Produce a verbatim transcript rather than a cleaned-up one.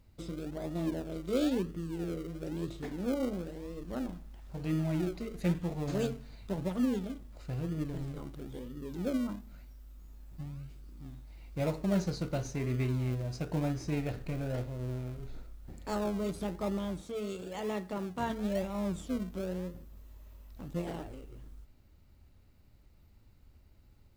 C'est les voisins de régler, et puis euh, venez chez nous, et voilà. Pour des noyautés, enfin pour... Euh, oui, pour faire l'huile. Hein. Pour faire l'huile. Parce qu'on faisait l'huile de noix. Mmh. Et alors comment ça se passait les veillées là? Ça commençait vers quelle heure euh... Alors ben, ça commençait à la campagne en soupe. Euh, enfin,